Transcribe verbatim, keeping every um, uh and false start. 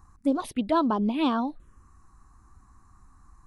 They must be done by now.